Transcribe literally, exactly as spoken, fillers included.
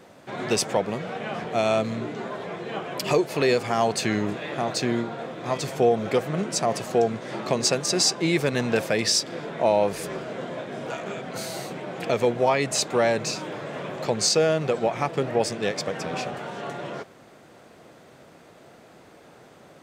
this problem, um, hopefully of how to how to how to form governments, how to form consensus, even in the face of of a widespread concern that what happened wasn't the expectation.